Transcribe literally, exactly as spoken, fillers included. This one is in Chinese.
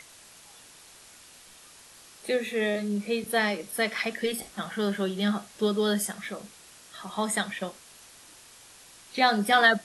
就是你可以在在还可以享受的时候，一定要多多的享受，好好享受，这样你将来